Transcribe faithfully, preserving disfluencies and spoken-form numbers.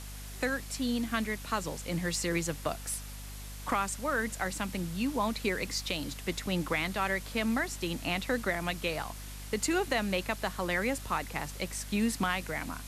thirteen hundred puzzles in her series of books. Crosswords are something you won't hear exchanged between granddaughter Kim Merstein and her grandma Gail. The two of them make up the hilarious podcast, Excuse My Grandma.